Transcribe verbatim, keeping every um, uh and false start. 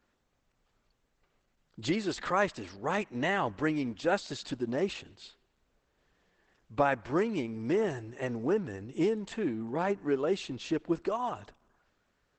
Jesus Christ is right now bringing justice to the nations by bringing men and women into right relationship with God.